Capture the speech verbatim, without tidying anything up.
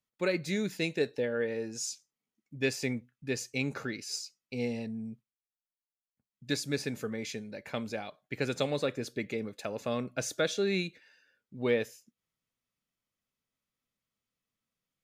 but I do think that there is this in, this increase in this misinformation that comes out, because it's almost like this big game of telephone, especially with